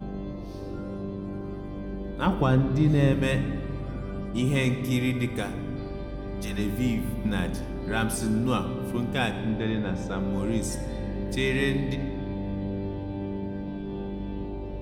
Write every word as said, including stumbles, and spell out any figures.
nakwa ndị na-eme ihe nkiri dịka Genevieve Nnaji, Ramsey Nouah, Funke Akindele na Sam Morris chere ndị